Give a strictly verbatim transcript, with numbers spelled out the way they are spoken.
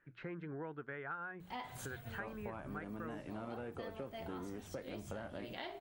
The changing world of A I, to the tiniest micro. You know, they've got a job to do. We respect them for that. There you go.